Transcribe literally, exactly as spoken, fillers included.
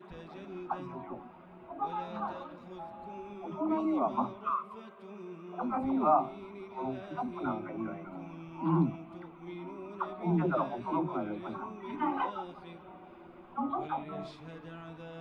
جلدا ولا تأخذكم بهما رأفة في دين الله إن كنتم تؤمنون بالله واليوم الآخر وليشهد عذاب